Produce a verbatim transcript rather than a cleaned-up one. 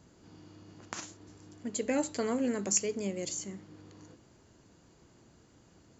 у тебя установлена последняя версия